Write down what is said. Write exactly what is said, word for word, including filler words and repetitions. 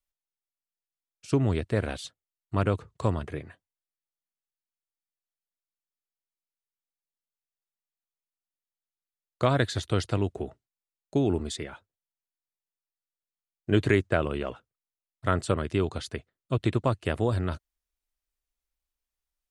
Sumu ja teräs, Madok Comandrin. Kahdeksastoista luku. Kuulumisia. Nyt riittää, Loyal, Rand sanoi tiukasti, otti tupakkia vuohenna